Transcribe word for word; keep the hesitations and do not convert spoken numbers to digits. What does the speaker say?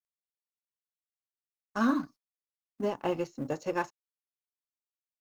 아 네 알겠습니다. 제가